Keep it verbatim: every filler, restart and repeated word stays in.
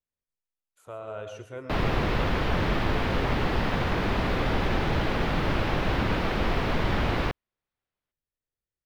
فالشوفان